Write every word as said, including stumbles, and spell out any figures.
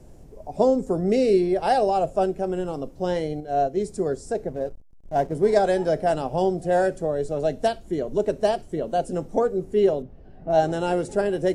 home for me, I had a lot of fun coming in on the plane. Uh, these two are sick of it because uh, we got into kind of home territory. So I was like, that field, look at that field. That's an important field. Uh, and then I was trying to take